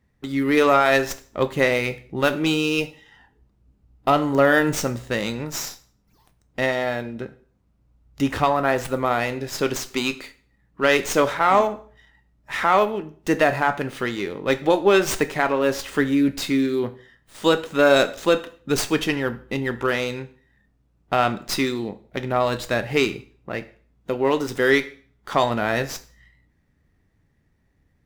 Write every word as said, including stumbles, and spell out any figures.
you realized, okay, let me unlearn some things and decolonize the mind, so to speak, right? So how how did that happen for you? Like, what was the catalyst for you to flip the flip the switch in your in your brain um, to acknowledge that, hey, like, the world is very colonized.